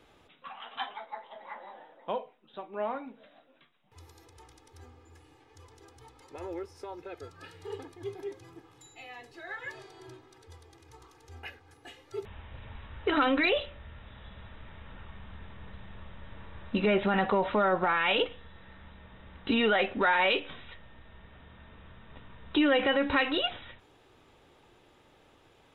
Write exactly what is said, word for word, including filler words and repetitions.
Oh, something wrong? Mama, where's the salt and pepper? And turn. You hungry? You guys want to go for a ride? Do you like rides? Do you like other puggies?